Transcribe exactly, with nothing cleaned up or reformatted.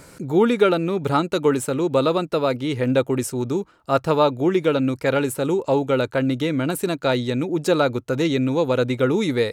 ಗೂಳಿಗಳನ್ನು ಭ್ರಾಂತಗೊಳಿಸಲು ಬಲವಂತವಾಗಿ ಹೆಂಡ ಕುಡಿಸುವುದು ಅಥವಾ ಗೂಳಿಗಳನ್ನು ಕೆರಳಿಸಲು ಅವುಗಳ ಕಣ್ಣಿಗೆ ಮೆಣಸಿನಕಾಯಿಯನ್ನು ಉಜ್ಜಲಾಗುತ್ತದೆ ಎನ್ನುವ ವರದಿಗಳೂ ಇವೆ.